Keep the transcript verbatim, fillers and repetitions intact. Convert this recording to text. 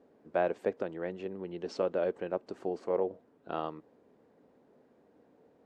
bad effect on your engine when you decide to open it up to full throttle. Um,